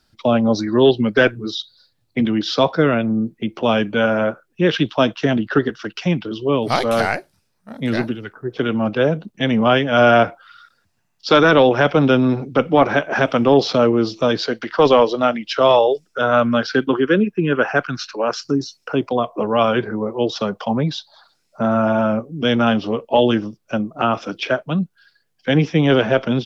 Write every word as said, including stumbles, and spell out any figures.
playing Aussie rules. My dad was into his soccer, and he played. Uh, he actually played county cricket for Kent as well. Okay. So okay. He was a bit of a cricketer, my dad. Anyway, uh, so that all happened, and but what ha- happened also was they said, because I was an only child, um, they said, look, if anything ever happens to us, these people up the road who were also Pommies, uh, their names were Olive and Arthur Chapman. If anything ever happens,